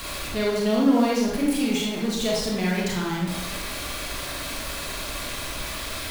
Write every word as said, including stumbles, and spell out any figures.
There was no noise or confusion. It was just a merry time.